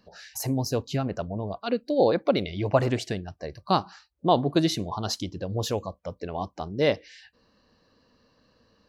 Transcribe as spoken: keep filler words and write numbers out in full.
専門性を極めたものがあると、やっぱりね、呼ばれる人になったりとか、まあ僕自身も話聞いてて面白かったっていうのはあったんで、